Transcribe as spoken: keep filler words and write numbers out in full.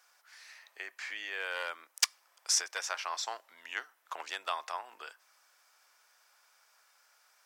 Et puis, euh, c'était sa chanson « Mieux » qu'on vient d'entendre.